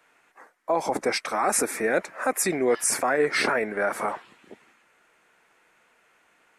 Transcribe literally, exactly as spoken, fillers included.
Auch auf der Straße fährt, hat sie nur zwei Scheinwerfer.